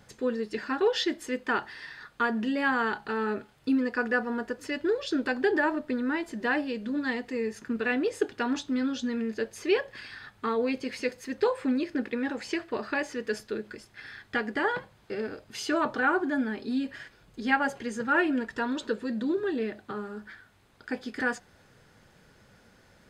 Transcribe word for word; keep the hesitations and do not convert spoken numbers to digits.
Используйте хорошие цвета, а для э, именно когда вам этот цвет нужен, тогда да, вы понимаете, да, я иду на это из компромисса, потому что мне нужен именно этот цвет, а у этих всех цветов, у них, например, у всех плохая светостойкость. Тогда э, все оправдано, и я вас призываю именно к тому, чтобы вы думали, э, какие краски